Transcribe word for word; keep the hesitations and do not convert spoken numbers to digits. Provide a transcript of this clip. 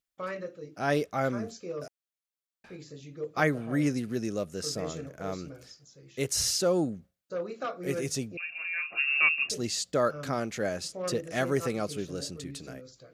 find that the I, I'm, time scales increase as you go. I really, really love this song. Um, it's so. So we thought we it, would, it's a stark um, contrast to everything else we've listened to tonight.